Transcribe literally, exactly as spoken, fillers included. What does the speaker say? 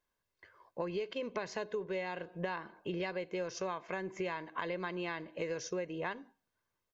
Horiekin pasatu behar da hilabete osoa Frantzian, Alemanian edo Suedian?